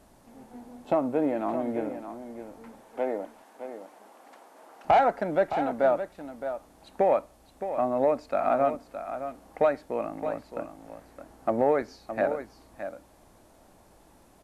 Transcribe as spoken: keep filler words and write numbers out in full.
It's on video now. I'm going to get it. Anyway, anyway. I have a conviction, have about, conviction about sport, sport on the Lord's Day. I don't, I don't play sport on the Lord's Day. I've always, I've had, always it. had it.